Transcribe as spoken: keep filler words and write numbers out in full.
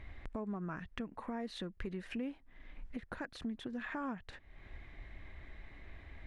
Oh, Mama, don't cry so pitifully. It cuts me to the heart.